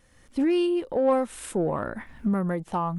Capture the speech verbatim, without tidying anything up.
Three or four, murmured Thong.